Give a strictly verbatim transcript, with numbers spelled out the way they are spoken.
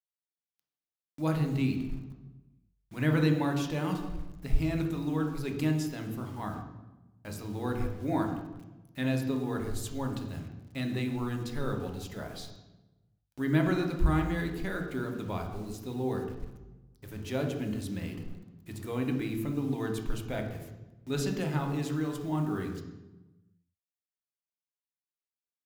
What indeed? Whenever they marched out, the hand of the Lord was against them for harm, as the Lord had warned, and as the Lord had sworn to them, and they were in terrible distress. Remember that the primary character of the Bible is the Lord. If a judgment is made, it's going to be from the Lord's perspective. Listen to how Israel's wanderings